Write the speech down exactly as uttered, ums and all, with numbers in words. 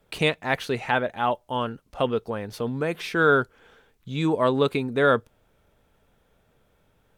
can't actually have it out on public land. So make sure you are looking. There are